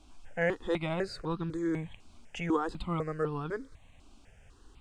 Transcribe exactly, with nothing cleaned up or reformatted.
Alright, hey guys, welcome to G U I tutorial number eleven.